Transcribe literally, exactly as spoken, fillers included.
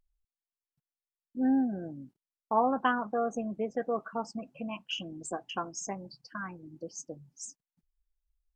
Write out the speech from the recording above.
Hmm. All about those invisible cosmic connections that transcend time and distance.